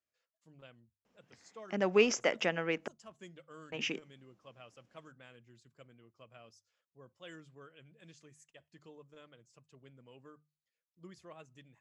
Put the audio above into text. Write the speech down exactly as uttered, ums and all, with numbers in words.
from them at the start. And the waste that generate the tough thing to earn to come into a clubhouse. I've covered managers who've come into a clubhouse where players were initially skeptical of them, and it's tough to win them over. Luis Rojas didn't